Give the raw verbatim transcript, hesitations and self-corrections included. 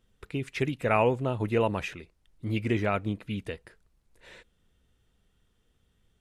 Včelí královna hodila mašli. Nikde žádný kvítek.